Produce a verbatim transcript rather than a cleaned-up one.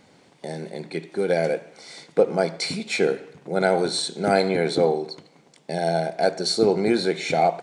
and, and get good at it. But my teacher, when I was nine years old, uh, at this little music shop,